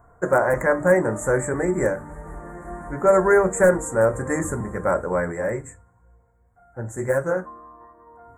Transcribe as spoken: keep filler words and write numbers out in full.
about our campaign on social media. We've got a real chance now to do something about the way we age. And together,